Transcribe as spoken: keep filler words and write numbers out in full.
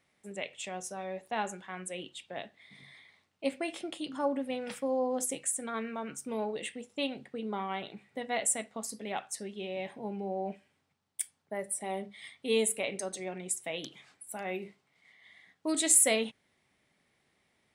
extra, so a thousand pounds each. But if we can keep hold of him for six to nine months more, which we think we might, the vet said possibly up to a year or more, but um, he is getting dodgy on his feet, so we'll just see.